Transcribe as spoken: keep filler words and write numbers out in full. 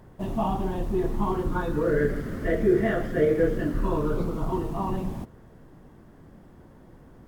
And Father, as we are taught in thy word, that you have saved us and called us to the holy calling,